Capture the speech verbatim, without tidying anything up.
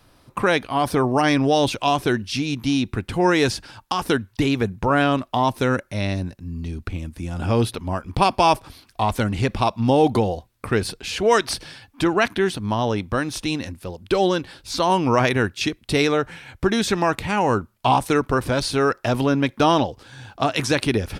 Craig, author Ryan Walsh, author G D Pretorius, author David Brown, author and new Pantheon host Martin Popoff, author and hip-hop mogul Chris Schwartz, directors Molly Bernstein and Philip Dolan, songwriter Chip Taylor, producer Mark Howard, author Professor Evelyn McDonald, uh, executive